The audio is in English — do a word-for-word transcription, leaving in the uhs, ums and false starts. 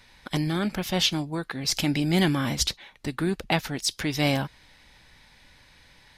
and non-professional workers can be minimized, the group efforts prevail.